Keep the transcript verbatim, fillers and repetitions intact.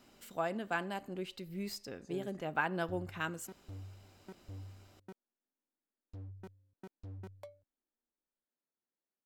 Freunde wanderten durch die Wüste. Während der Wanderung kam es